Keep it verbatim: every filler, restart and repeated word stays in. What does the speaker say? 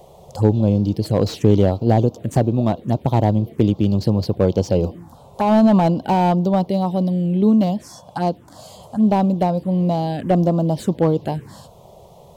home ngayon dito sa Australia. Lalo't sabi mo nga, napakaraming Pilipinong sumusuporta sa'yo. Tama naman, um, dumating ako nung Lunes at ang dami-dami kong naramdaman na suporta.